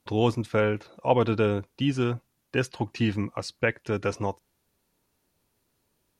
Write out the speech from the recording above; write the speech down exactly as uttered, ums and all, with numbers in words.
Rosenfeld arbeitete diese destruktiven Aspekte des Nord